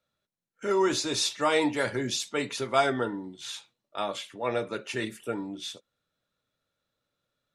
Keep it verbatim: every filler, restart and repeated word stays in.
"Who is this stranger who speaks of omens?" asked one of the chieftains.